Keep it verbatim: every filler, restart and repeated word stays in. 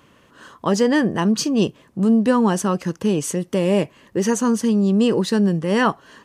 어제는 남친이 문병 와서 곁에 있을 때 의사 선생님이 오셨는데요.